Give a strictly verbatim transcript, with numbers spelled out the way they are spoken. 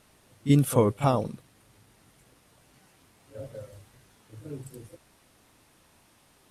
In for a pound.